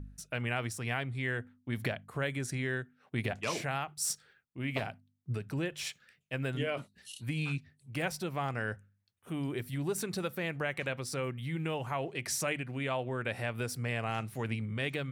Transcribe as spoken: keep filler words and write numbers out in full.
I mean, obviously I'm here. We've got Craig is here. We got Yo. Chops. We got the Glitch. And then yeah. the guest of honor, who, if you listen to the Fan Bracket episode, you know how excited we all were to have this man on for the Mega